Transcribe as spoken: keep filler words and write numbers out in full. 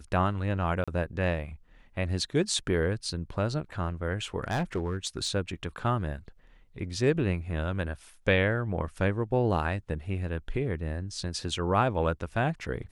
Don Leonardo that day, and his good spirits and pleasant converse were afterwards the subject of comment, exhibiting him in a fair, more favorable light than he had appeared in since his arrival at the factory.